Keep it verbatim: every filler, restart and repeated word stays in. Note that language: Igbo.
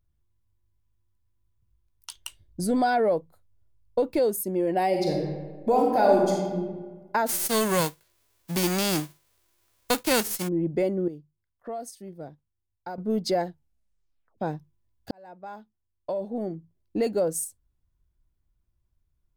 Zuma Rock, Oke Osimiri Niger, Bunker Ojukwu, Aso Rock, Benin, Oke Osimiri Benue, Cross River, Abuja, Pa, Calabar, Ohum, Lagos.